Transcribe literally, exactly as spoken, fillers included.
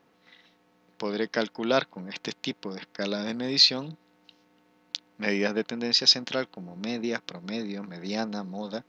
podré calcular con este tipo de escala de medición medidas de tendencia central como media, promedio, mediana, moda,